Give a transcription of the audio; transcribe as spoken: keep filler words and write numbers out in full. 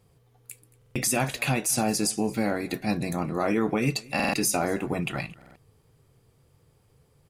Exact kite sizes will vary depending on rider weight and desired wind rain.